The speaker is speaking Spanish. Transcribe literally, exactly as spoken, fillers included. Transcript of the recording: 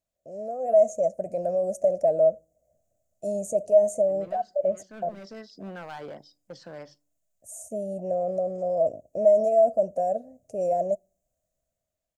No, gracias, porque no me gusta el calor. Y sé que hace Al un menos calor esos espantoso. meses no vayas, eso es. Sí, no, no, no. Me han llegado a contar que han